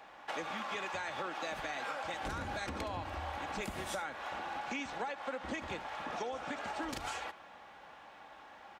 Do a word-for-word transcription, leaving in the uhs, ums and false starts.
If you get a guy hurt that bad, you cannot back off and take your time. He's ripe for the picking. Go and pick the fruit.